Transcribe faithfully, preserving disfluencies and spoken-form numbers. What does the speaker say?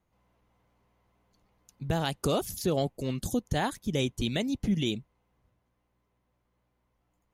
Barakov se rend compte trop tard qu'il a été manipulé.